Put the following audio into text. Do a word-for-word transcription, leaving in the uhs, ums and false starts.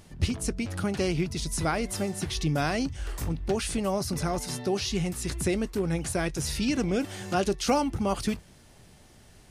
Pizza Bitcoin Day, heute ist der zweiundzwanzigsten Mai und Bosch Finance und das Haus of Satoshi haben sich zusammengetan und haben gesagt, das feiern wir, weil der Trump macht heute